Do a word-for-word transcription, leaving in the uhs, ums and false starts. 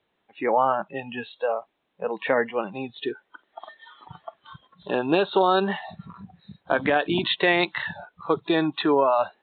if you want, and just uh, it'll charge when it needs to. And this one, I've got each tank hooked into a